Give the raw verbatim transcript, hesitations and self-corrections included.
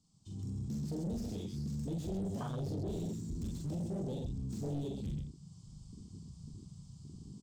So in this case, make sure your file is a RAID. It's time for a bit, ready to